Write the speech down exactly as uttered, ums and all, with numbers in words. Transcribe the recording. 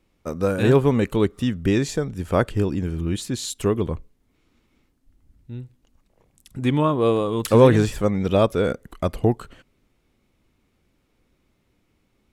dat ja. heel veel met collectief bezig zijn, die vaak heel individualistisch struggelen. Hm. Dimo, wat wil je ah, wel gezegd van inderdaad, hè, ad hoc